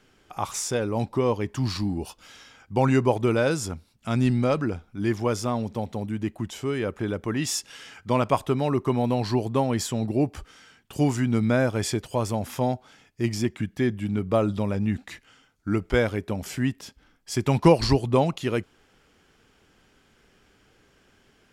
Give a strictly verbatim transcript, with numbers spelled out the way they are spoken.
harcèle encore et toujours. Banlieue bordelaise, un immeuble, les voisins ont entendu des coups de feu et appelé la police. Dans l'appartement, le commandant Jourdan et son groupe trouvent une mère et ses trois enfants exécutés d'une balle dans la nuque. Le père est en fuite. C'est encore Jourdan qui récupère